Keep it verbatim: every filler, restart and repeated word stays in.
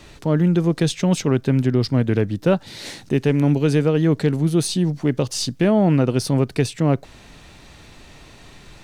à l'une de vos questions sur le thème du logement et de l'habitat. Des thèmes nombreux et variés auxquels vous aussi vous pouvez participer en adressant votre question à